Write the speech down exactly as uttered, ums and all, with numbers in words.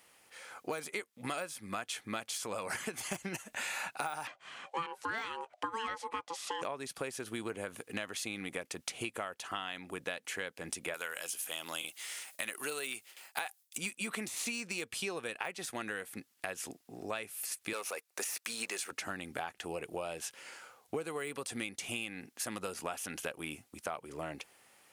was it was much, much slower than uh, but we also got to see all these places we would have never seen. We got to take our time with that trip and together as a family. And it really, I, you, you can see the appeal of it. I just wonder if as life feels like the speed is returning back to what it was, whether we're able to maintain some of those lessons that we, we thought we learned.